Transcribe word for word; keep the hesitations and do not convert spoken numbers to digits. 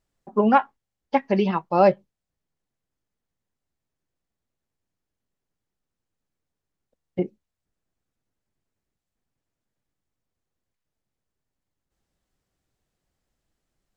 Học luôn đó, chắc phải đi học rồi. Thì